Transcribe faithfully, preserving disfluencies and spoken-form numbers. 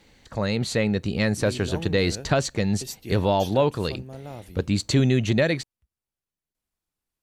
claims, saying that the ancestors of today's Tuscans evolved locally. But these two new genetics